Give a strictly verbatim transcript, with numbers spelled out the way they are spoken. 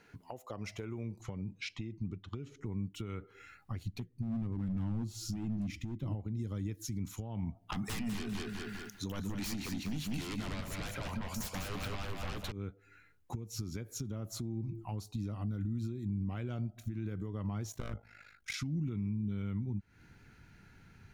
Aufgabenstellung von Städten betrifft. Und äh, Architekten darüber hinaus sehen die Städte auch in ihrer jetzigen Form. Am Ende, soweit würde ich sicherlich nicht gehen, aber vielleicht auch noch zwei, drei weitere kurze Sätze dazu aus dieser Analyse. In Mailand will der Bürgermeister Schulen ähm, und